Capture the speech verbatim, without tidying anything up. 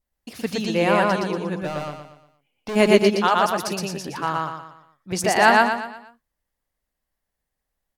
Ikke fordi, fordi lærere de onde børn. Det her det er de arbejdsbetingelser, de har. Hvis der er